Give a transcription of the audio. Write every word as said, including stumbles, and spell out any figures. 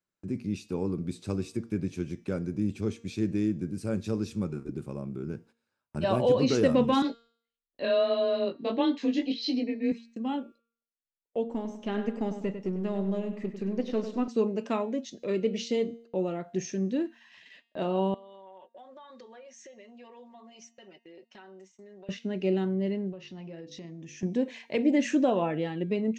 Dedi ki işte oğlum biz çalıştık dedi çocukken dedi hiç hoş bir şey değil dedi sen çalışma dedi falan böyle. Hani Ya bence o bu da işte yanlış. baban eee, baban çocuk işçi gibi büyük ihtimal o kons kendi konseptinde, onların kültüründe çalışmak zorunda kaldığı için öyle bir şey olarak düşündü. Eee, ondan dolayı senin yorulmanı istemedi. Kendisinin başına gelenlerin başına geleceğini düşündü. E bir de şu da var yani benim